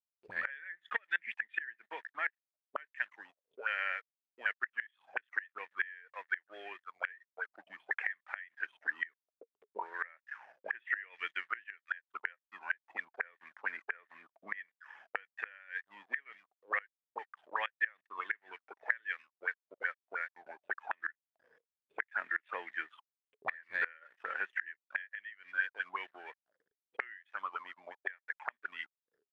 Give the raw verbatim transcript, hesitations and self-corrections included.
Okay. It's quite an interesting series of books. Most most countries, uh, you know, produce histories of their of their wars, and they, they produce a campaign history or uh, history of a division that's about you know ten thousand, twenty thousand men. But uh, New Zealand wrote books right down to the level of battalions. That's about uh, you know, six hundred, six hundred soldiers. Okay. And uh, so history of, and even in World War Two, some of them even went down to company